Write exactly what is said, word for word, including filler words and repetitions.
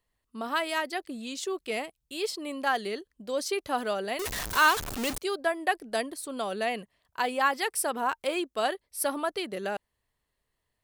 महायाजक यीशुकेँ ईश निन्दा लेल दोषी ठहरौलनि आ मृत्युदण्डक दण्ड सुनौलनि, आ याजकसभा एहि पर सहमति देलक।